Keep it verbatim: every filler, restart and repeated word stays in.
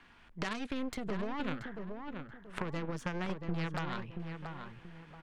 Dive into the water, for there was a lake nearby.